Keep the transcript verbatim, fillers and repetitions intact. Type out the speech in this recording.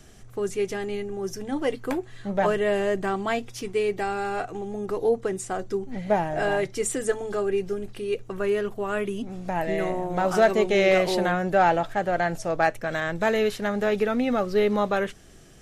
فوزیه جانې موضوع ورکو او دا مایک چې دی دا مونږ اوپن ساتو چې څه زمونږ اوریدونکو ویل غواړي. بله موضوعاتی که شنونده علاقه دارن صحبت کنن. بله شنونده‌های گرامی موضوع ما برای